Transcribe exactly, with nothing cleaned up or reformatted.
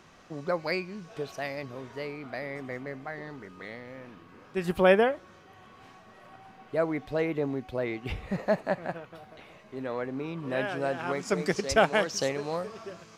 The way to San Jose, bam, bam, bam, bam, bam, bam. Did you play there? Yeah, we played and we played. You know what I mean? Nudge, yeah, nudge, yeah, wink, some wink, good say times. No more, say no more. Yeah.